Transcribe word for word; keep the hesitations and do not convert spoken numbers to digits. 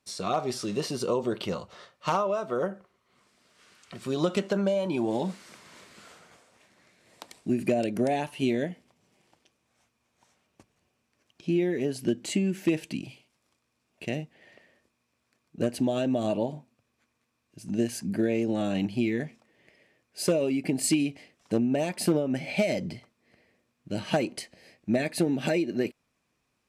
So obviously this is overkill. However, if we look at the manual, we've got a graph here. Here is the two fifty. Okay? That's my model. It's this gray line here. So you can see the maximum head, the height, maximum height that